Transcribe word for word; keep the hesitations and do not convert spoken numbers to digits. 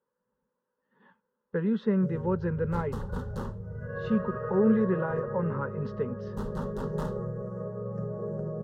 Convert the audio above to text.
Perusing the woods in the night, she could only rely on her instincts.